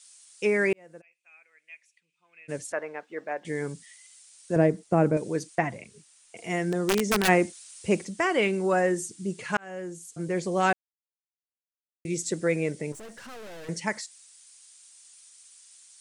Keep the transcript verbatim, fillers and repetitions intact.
area that I thought, or next component of setting up your bedroom that I thought about was bedding. And the reason I picked bedding was because um, there's a lot of ways to bring in things like color and texture